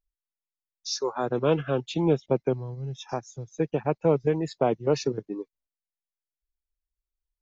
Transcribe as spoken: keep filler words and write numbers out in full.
شوهر من همچین نسبت به مامانش حساسه که حتی حاضر نیست بعدیاشو ببینه.